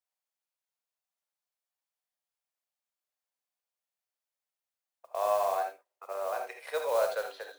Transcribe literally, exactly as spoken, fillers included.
اه انت آه، عندك خبرة عشان عشان